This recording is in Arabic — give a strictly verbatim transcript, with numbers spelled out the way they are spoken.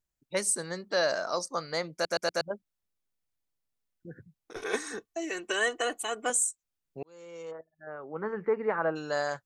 تحس ان انت اصلا نايم تلات ساعات بس. ايوه انت نايم ثلاث ساعات بس و... ونازل تجري على